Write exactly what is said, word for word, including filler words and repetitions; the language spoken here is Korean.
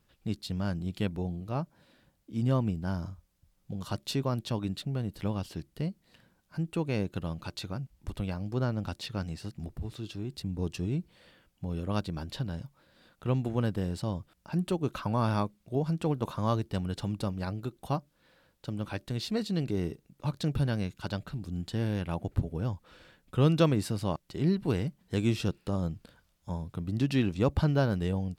있지만 이게 뭔가 이념이나 뭔가 가치관적인 측면이 들어갔을 때 한쪽의 그런 가치관, 보통 양분하는 가치관이 있어서 뭐 보수주의, 진보주의 뭐 여러 가지 많잖아요. 그런 부분에 대해서 한쪽을 강화하고 한쪽을 또 강화하기 때문에 점점 양극화, 점점 갈등이 심해지는 게 확증 편향의 가장 큰 문제라고 보고요. 그런 점에 있어서 일부에 얘기해 주셨던 어, 그 민주주의를 위협한다는 내용